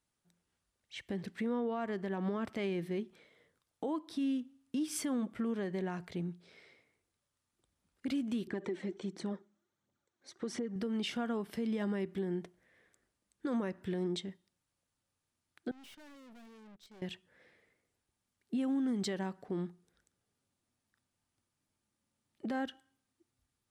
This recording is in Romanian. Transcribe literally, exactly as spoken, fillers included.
Și pentru prima oară de la moartea Evei, ochii îi se umplură de lacrimi. "Ridică-te, fetițo," spuse domnișoara Ofelia mai blând. "Nu mai plânge. Domnișoara Eva e în cer. E un înger acum." "Dar